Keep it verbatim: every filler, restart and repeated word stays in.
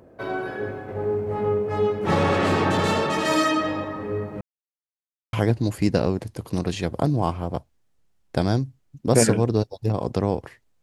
حاجات مفيدة أوي للتكنولوجيا بأنواعها بقى. تمام. بس فاهم. برضه هيبقى ليها أضرار.